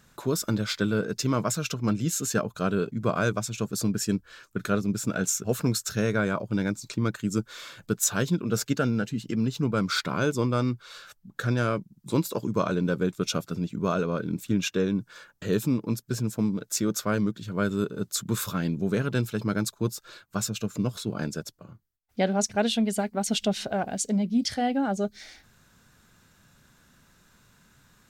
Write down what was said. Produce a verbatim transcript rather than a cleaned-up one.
Kurs an der Stelle. Thema Wasserstoff, man liest es ja auch gerade überall. Wasserstoff ist so ein bisschen, wird gerade so ein bisschen als Hoffnungsträger ja auch in der ganzen Klimakrise bezeichnet. Und das geht dann natürlich eben nicht nur beim Stahl, sondern kann ja sonst auch überall in der Weltwirtschaft, also nicht überall, aber in vielen Stellen helfen, uns ein bisschen vom C O zwei möglicherweise äh, zu befreien. Wo wäre denn vielleicht mal ganz kurz Wasserstoff noch so einsetzbar? Ja, du hast gerade schon gesagt, Wasserstoff äh, als Energieträger, also